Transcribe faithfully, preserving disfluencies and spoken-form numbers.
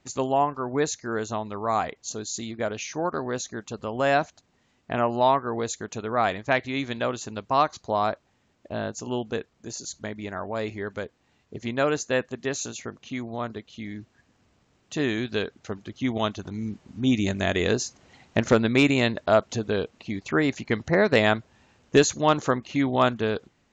the longer whisker is on the right. So see, you've got a shorter whisker to the left and a longer whisker to the right. In fact, you even notice in the box plot, uh, it's a little bit, this is maybe in our way here, but if you notice that the distance from Q one to Q two, the, from the Q one to the median, that is, and from the median up to the Q three, if you compare them, this one from Q one to